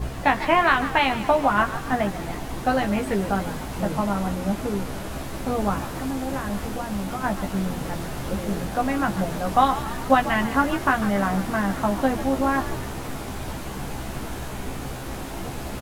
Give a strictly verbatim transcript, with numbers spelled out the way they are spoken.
กะแค่ล้างแปรงก็วะอะไรอย่างเงี้ยก็เลยไม่ซื้อตอนนั้นแต่พอมาวันนี้ก็คือเออว่ะถ้ามันได้ล้างทุกวันมันก็อาจจะดีเหมือนกันก็คือก็ไม่หมักหมมแล้วก็วันนั้นเท่าที่ฟังในไลฟ์มาเขาเคยพูดว่า